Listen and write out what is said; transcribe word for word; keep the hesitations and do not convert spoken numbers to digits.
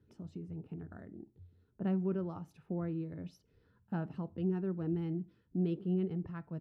till she's in kindergarten. But I would have lost four years of helping other women, making an impact with